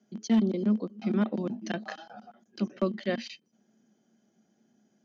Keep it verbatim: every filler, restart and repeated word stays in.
ijyanye no gupima ubutaka (Topographie)